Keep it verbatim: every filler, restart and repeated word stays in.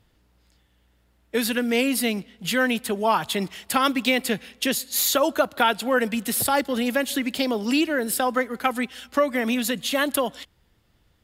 It was an amazing journey to watch. And Tom began to just soak up God's word and be discipled. And he eventually became a leader in the Celebrate Recovery program. He was a gentle